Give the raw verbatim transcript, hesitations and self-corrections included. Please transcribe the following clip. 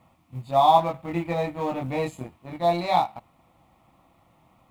ஜாபை பிடிக்கிறதுக்கு ஒரு பேஸ் இருக்கா இல்லையா?